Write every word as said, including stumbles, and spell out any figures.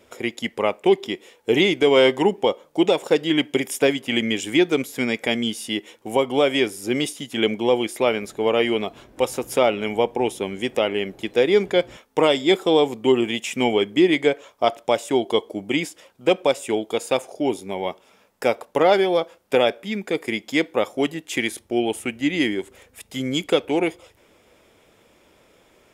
реки-протоки рейдовая группа, куда входили представители межведомственной комиссии во главе с заместителем главы Славянского района по социальным вопросам Виталием Титаренко, проехала вдоль речного берега от поселка Кубрис до поселка Совхозного. Как правило, тропинка к реке проходит через полосу деревьев, в тени которых